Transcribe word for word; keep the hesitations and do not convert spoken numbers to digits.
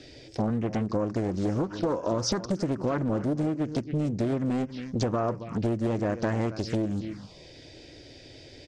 Phone return call के जरिए हो। तो औसत कुछ रिकॉर्ड मौजूद है कि कितनी देर में जवाब दे दिया जाता है किसी